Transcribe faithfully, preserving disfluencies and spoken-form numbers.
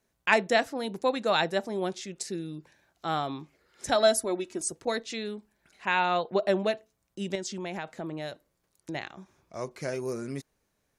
I definitely, before we go, I definitely want you to um, tell us where we can support you, how, and what events you may have coming up now. Okay, well, let me